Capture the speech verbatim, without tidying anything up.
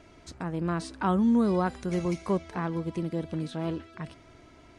además, a un nuevo acto de boicot a algo que tiene que ver con Israel aquí.